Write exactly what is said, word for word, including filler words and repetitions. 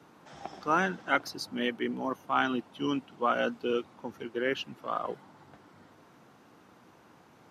Client access may be more finely tuned via the configuration file.